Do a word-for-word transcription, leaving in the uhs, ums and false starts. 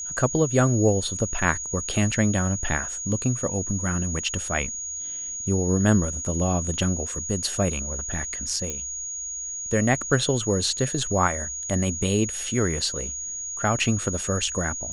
A couple of young wolves of the pack were cantering down a path, looking for open ground in which to fight. You will remember that the law of the jungle forbids fighting where the pack can see. Their neck bristles were as stiff as wire, and they bayed furiously, crouching for the first grapple.